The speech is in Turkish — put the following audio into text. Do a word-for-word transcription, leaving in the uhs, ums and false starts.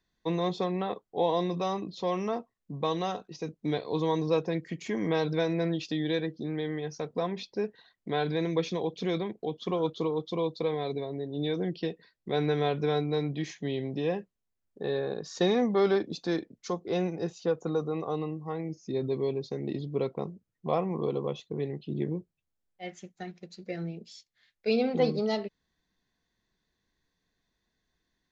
Ondan sonra o anıdan sonra bana işte me- o zaman da zaten küçüğüm, merdivenden işte yürüyerek inmem yasaklanmıştı. Merdivenin başına oturuyordum. Otura otura otura otura merdivenden iniyordum ki ben de merdivenden düşmeyeyim diye. Ee, senin böyle işte çok en eski hatırladığın anın hangisi ya da böyle sende iz bırakan var mı böyle başka benimki gibi? Gerçekten kötü bir anıymış. Benim de Hı. yine